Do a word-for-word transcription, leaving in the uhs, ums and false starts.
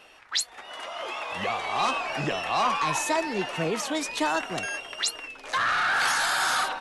Yeah, yeah. I suddenly crave Swiss chocolate.